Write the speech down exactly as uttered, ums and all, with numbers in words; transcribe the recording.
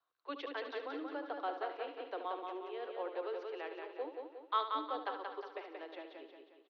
کچھ انجمنوں کا تقاضا ہے کہ تمام جونیئر اور ڈبلز کھلاڑیوں کو آنکھوں کا تحفظ پہننا چاہیے۔